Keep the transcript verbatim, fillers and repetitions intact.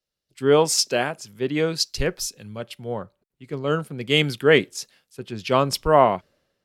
Drills, stats, videos, tips, and much more. You can learn from the game's greats, such as John Spraw,